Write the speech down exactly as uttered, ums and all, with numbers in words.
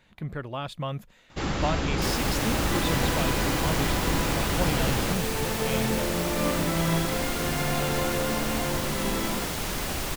compared to last month, but a sixteen percent spike from August of twenty nineteen. And